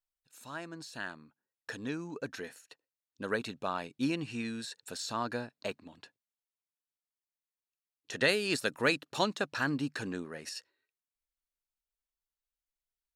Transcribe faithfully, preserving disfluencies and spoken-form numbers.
Fireman Sam, Canoe Adrift, narrated by Ian Hughes for Saga Egmont. Today is the Great Ponta Pandi Canoe Race.